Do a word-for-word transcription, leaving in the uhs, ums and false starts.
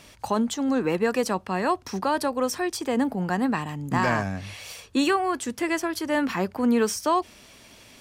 건축물 외벽에 접하여 부가적으로 설치되는 공간을 말한다. 네. 이 경우 주택에 설치된 발코니로서